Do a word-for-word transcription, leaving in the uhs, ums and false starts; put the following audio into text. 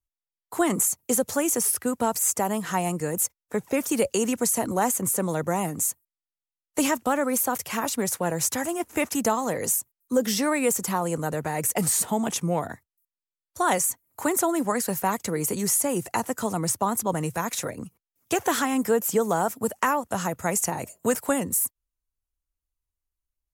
Quince is a place to scoop up stunning high-end goods for fifty to eighty percent less than similar brands. They have buttery soft cashmere sweaters starting at fifty dollars, luxurious Italian leather bags, and so much more. Plus, Quince only works with factories that use safe, ethical, and responsible manufacturing. Get the high-end goods you'll love without the high price tag with Quince.